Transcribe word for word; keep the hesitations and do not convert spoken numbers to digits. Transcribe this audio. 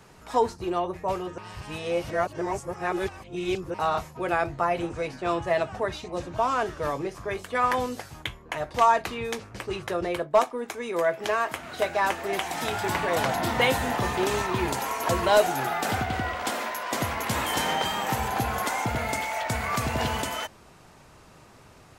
posting all the photos of uh, when I'm biting Grace Jones, and of course she was a Bond girl. Miss Grace Jones, I applaud you. Please donate a buck or three, or if not, check out this teaser trailer. Thank you for being you. I love you.